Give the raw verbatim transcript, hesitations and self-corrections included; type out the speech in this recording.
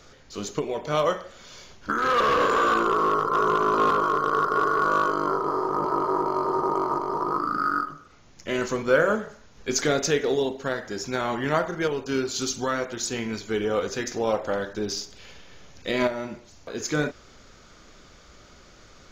So let's put more power. And from there, it's going to take a little practice. Now, you're not going to be able to do this just right after seeing this video. It takes a lot of practice. And it's going to